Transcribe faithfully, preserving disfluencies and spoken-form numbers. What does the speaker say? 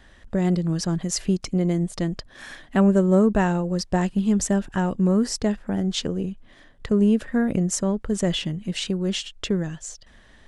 Brandon was on his feet in an instant, and with a low bow was backing himself out most deferentially to leave her in sole possession if she wished to rest.